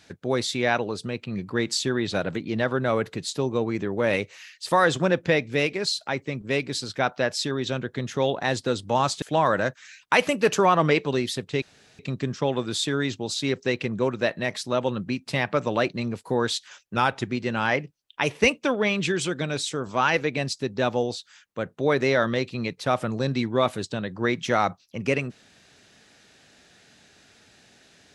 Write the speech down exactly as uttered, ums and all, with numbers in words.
But boy, Seattle is making a great series out of it. You never know. It could still go either way. As far as Winnipeg, Vegas, I think Vegas has got that series under control, as does Boston, Florida. I think the Toronto Maple Leafs have taken control of the series. We'll see if they can go to that next level and beat Tampa. The Lightning, of course, not to be denied. I think the Rangers are going to survive against the Devils, but boy, they are making it tough. And Lindy Ruff has done a great job in getting